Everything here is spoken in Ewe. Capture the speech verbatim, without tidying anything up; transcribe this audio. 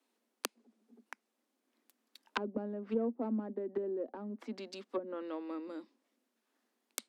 Agbalẽviawo ƒe amadede le aŋutiɖiɖi ƒe nɔnɔme me.